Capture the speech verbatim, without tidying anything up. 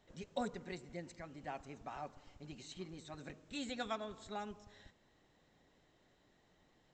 die ooit een presidentskandidaat heeft behaald in de geschiedenis van de verkiezingen van ons land.